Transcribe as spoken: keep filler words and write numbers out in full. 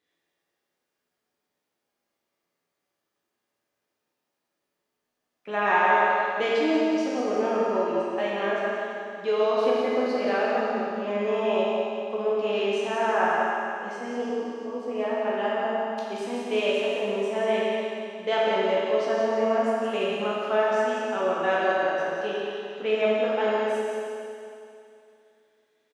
Claro, de hecho aquí se me vuelven los hobbies. Además, yo siempre he considerado que la mujer tiene como que esa esa in ¿cómo sería la palabra? Esa idea, esa tendencia de de aprender cosas nuevas, le es más fácil abordar otras, ¿okey? Por ejemplo, a mí s